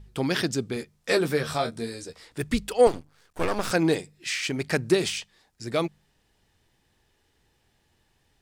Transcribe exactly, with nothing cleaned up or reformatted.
תומך את זה באלף ואחד זה. ופתאום, כל המחנה שמקדש, זה גם